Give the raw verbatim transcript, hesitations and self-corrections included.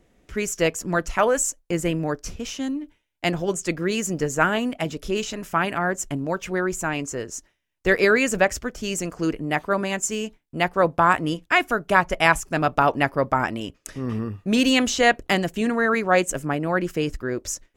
Priestix Mortellus is a mortician and holds degrees in design, education, fine arts, and mortuary sciences. Their areas of expertise include necromancy, necrobotany. I forgot to ask them about necrobotany, mm-hmm. mediumship, and the funerary rites of minority faith groups.